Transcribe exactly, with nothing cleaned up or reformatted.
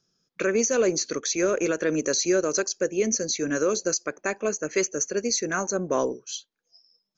Revisa la instrucció i la tramitació dels expedients sancionadors d'espectacles de festes tradicionals amb bous.